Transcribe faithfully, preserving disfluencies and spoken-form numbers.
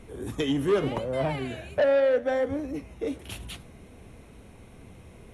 You feel me? Right. Hey, baby.